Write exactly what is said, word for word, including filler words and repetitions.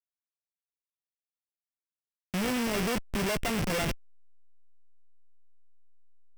Min modu pilotan jelas.